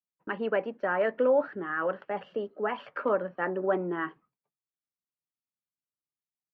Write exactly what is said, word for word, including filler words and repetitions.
Mae hi wedi dau o'r gloch nawr, felly gwell cwrdd â nhw yna.